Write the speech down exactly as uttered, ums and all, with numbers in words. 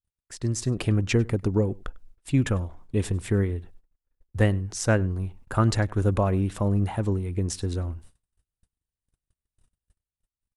Next instant came a jerk at the rope, futile, if infuriated. Then, suddenly, contact with a body falling heavily against his own.